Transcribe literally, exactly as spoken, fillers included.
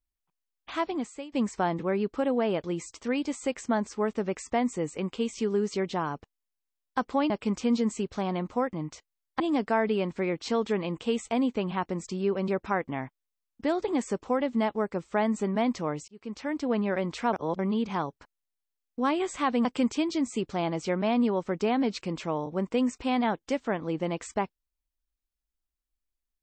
Having a savings fund where you put away at least three to six months worth of expenses in case you lose your job. Appoint a contingency plan important. Finding a guardian for your children in case anything happens to you and your partner. Building a supportive network of friends and mentors you can turn to when you're in trouble or need help. Why is having a contingency plan as your manual for damage control when things pan out differently than expected?